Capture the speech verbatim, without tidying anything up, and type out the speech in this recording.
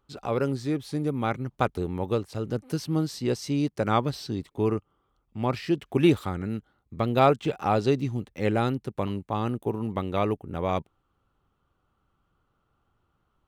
اورنگ زیب سٕنٛدِ مرنہٕ پتہٕ مغل سلطنتس منٛز سیٲسی تناوس سۭتۍ کوٚر مرشد قلی خانن بنگالٕچہِ آزٲدی ہُنٛد اعلان تہٕ پنُن پان کوٚرُن بنگالُک نواب۔